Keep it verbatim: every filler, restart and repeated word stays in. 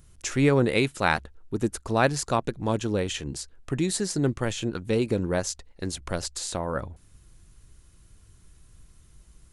Trio in A-flat, with its kaleidoscopic modulations, produces an impression of vague unrest and suppressed sorrow.